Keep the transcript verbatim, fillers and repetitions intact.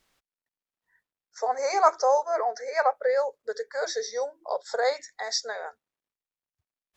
Fan heal oktober oant heal april wurdt de kursus jûn op freed en sneon.